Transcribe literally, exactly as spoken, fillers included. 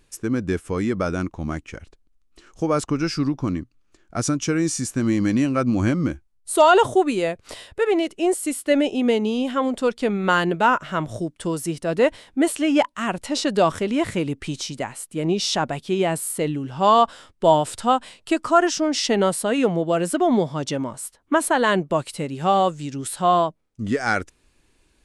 سیستم دفاعی بدن کمک کرد. خب از کجا شروع کنیم؟ اصلا چرا این سیستم ایمنی اینقدر مهمه؟ سوال خوبیه. ببینید این سیستم ایمنی همونطور که منبع هم خوب توضیح داده مثل یه ارتش داخلی خیلی پیچیده است. یعنی شبکه‌ای از سلول‌ها، بافت‌ها که کارشون شناسایی و مبارزه با مهاجماست. مثلا باکتری‌ها، ویروس‌ها. یه ارتش